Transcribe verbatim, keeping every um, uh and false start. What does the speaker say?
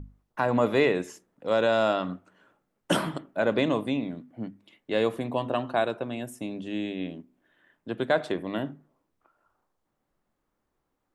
Aí uma vez, eu era, era bem novinho, e aí eu fui encontrar um cara também assim, de, de aplicativo, né?